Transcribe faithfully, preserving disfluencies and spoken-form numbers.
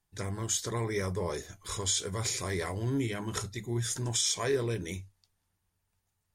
Dan Awstralia ddoe, achos efallai awn ni am ychydig o wythnosau eleni.